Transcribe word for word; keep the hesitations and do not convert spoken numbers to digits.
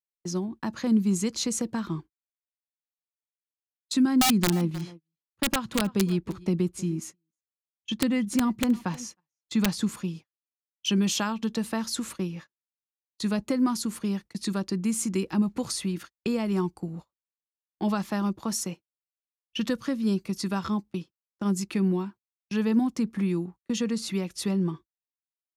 maison après une visite chez ses parents. Tu m'ennuies dans la vie. Prépare-toi à payer pour tes bêtises. Je te le dis en pleine face, tu vas souffrir. Je me charge de te faire souffrir. Tu vas tellement souffrir que tu vas te décider à me poursuivre et aller en cour. On va faire un procès. Je te préviens que tu vas ramper, tandis que moi, je vais monter plus haut que je le suis actuellement.